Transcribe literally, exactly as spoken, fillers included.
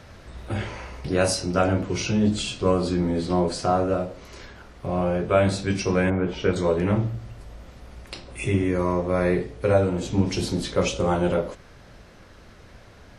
Ja sam Damjan Pušanić, dolazim iz Novog Sada, bavim se beach volleyem već šest godina i redovni smo učesnici, kao što je Vanja rekao.